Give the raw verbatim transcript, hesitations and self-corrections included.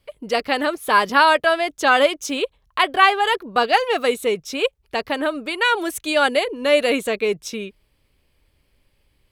जखन हम साझा ऑटोमे चढ़ैत छी आ ड्राइवरक बगलमे बैसैत छी तखन हम बिना मुसुकियौने नहि रहि सकैत छी।